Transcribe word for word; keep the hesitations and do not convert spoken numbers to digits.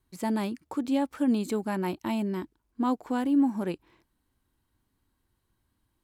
जानाय खुदियाफोरनि जौगानाय आयेना मावख'आरि महरै